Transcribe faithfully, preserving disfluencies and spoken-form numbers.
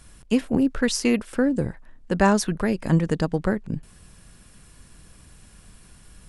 If we pursued further, the bows would break under the double burden.